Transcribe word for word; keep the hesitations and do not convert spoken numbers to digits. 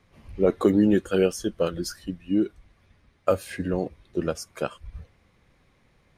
La commune est traversée par l'Escribieux, affluent de la Scarpe.